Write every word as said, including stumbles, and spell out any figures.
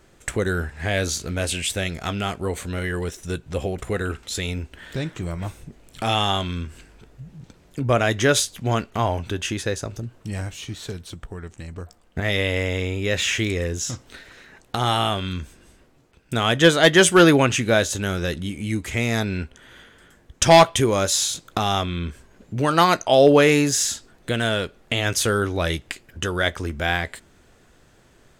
Twitter has a message thing. I'm not real familiar with the, the whole Twitter scene. Thank you, Emma. Um, but I just want... Oh, did she say something? Yeah, she said supportive neighbor. Hey, yes, she is. um, no, I just I just really want you guys to know that you, you can talk to us. Um, we're not always going to answer, like, directly back.